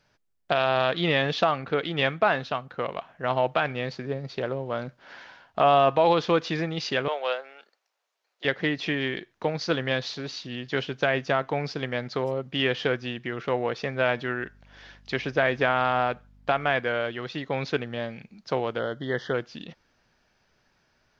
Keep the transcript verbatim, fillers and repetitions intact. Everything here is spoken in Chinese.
呃，一年上课，一年半上课吧，然后半年时间写论文。呃，包括说，其实你写论文也可以去公司里面实习，就是在一家公司里面做毕业设计。比如说，我现在就是就是在一家丹麦的游戏公司里面做我的毕业设计。